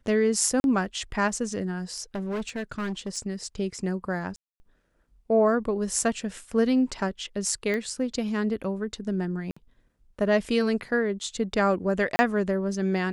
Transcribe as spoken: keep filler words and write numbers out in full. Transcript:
There is so much passes in us of which our consciousness takes no grasp, or but with such a flitting touch as scarcely to hand it over to the memory, that I feel encouraged to doubt whether ever there was a man